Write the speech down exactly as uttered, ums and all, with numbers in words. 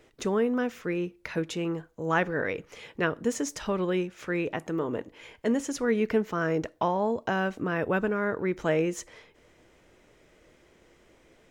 join my free coaching library. Now, this is totally free at the moment, and this is where you can find all of my webinar replays.